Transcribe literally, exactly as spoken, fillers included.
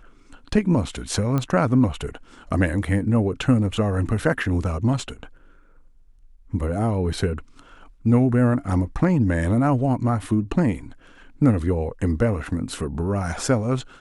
Take mustard, sir. Let's try the mustard. A man can't know what turnips are in perfection without mustard. But I always said, no, Baron, I'm a plain man, and I want my food plain. None of your embellishments for Beriah Sellers.